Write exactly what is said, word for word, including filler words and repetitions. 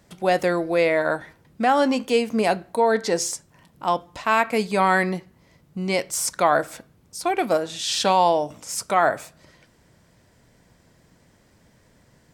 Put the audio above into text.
weather wear. Melanie gave me a gorgeous alpaca yarn knit scarf, sort of a shawl scarf.